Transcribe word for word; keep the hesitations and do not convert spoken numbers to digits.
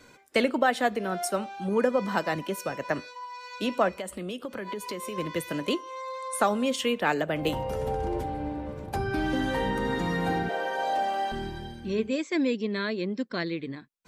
తెలుగు భాషా దినోత్సవం మూడవ భాగానికి స్వాగతం. ఈ పాడ్కాస్ట్ ని మీకు ప్రొడ్యూస్ చేసి వినిపిస్తున్నది సౌమ్యశ్రీ రాళ్లబండి. ఏ దేశమేగినా ఎందు కాలిడినా